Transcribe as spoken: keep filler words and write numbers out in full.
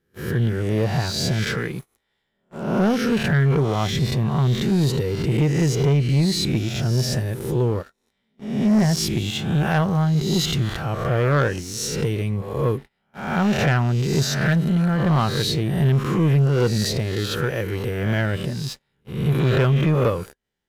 nearly a half-century. Wells returned to Washington on Tuesday to give his debut speech on the Senate floor. In that speech, he outlined his two top priorities, stating, quote, "Our challenge is strengthening our democracy and improving the living standards for everyday Americans. If we don't do both,